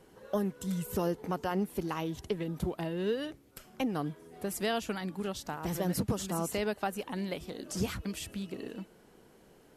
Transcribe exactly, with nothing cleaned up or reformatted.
Und die sollte man dann vielleicht eventuell ändern. Das wäre schon ein guter Start. Das wäre ein super Start. Wenn man sich selber quasi anlächelt. Ja. Im Spiegel.